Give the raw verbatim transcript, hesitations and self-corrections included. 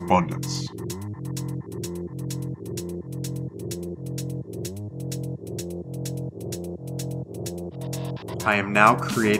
abundance. I am now creating